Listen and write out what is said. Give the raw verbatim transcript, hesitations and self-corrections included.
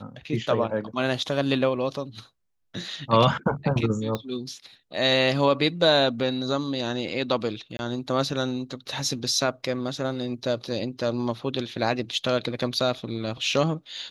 اكيد مفيش اي طبعا، حاجه. امال انا هشتغل لله والوطن. اه. اكيد اكيد بالظبط. بفلوس. آه هو بيبقى بنظام يعني ايه دبل، يعني انت مثلا انت بتحاسب بالساعه بكام، مثلا انت بت... انت المفروض اللي في العادي بتشتغل كده كام ساعه في ال- في الشهر،